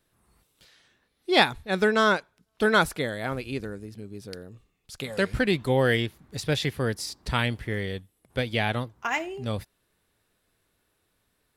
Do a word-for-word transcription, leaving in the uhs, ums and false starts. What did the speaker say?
Yeah, and they're not they're not scary. I don't think either of these movies are scary. They're pretty gory, especially for its time period. But yeah, I don't I... know if